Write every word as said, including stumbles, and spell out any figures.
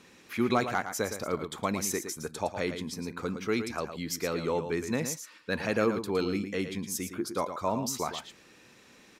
If you would like access to over twenty-six of the top agents in the country to help you scale your business, then head over to elite agent secrets dot com slash